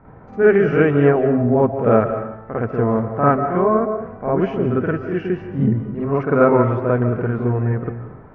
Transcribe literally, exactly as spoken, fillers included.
Снаряжение у бота противотанкового повышено до тридцати шести. Немножко дороже стали моторизованные